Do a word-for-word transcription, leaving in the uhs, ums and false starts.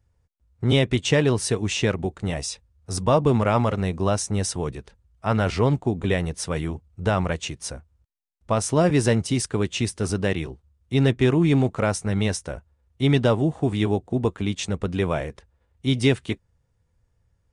Не опечалился ущербу князь, с бабы мраморный глаз не сводит, а на жонку глянет свою, да омрачится. Посла византийского чисто задарил, и на перу ему красно место, и медовуху в его кубок лично подливает, и девки